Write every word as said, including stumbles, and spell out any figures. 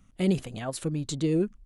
Anything else for me to do?